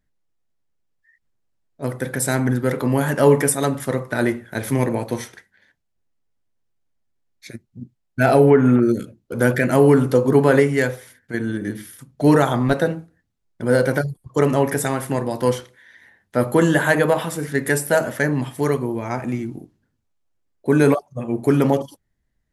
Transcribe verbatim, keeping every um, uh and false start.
اكتر كاس عالم بالنسبه لي رقم واحد، اول كاس عالم اتفرجت عليه ألفين وأربعتاشر. عشان ده اول ده كان اول تجربه ليا في ال- في الكوره عامه. أنا بدات اتابع الكوره من اول كاس عالم ألفين وأربعتاشر. فكل حاجه بقى حصلت في الكاس ده فاهم، محفوره جوه عقلي، وكل لحظه وكل ماتش.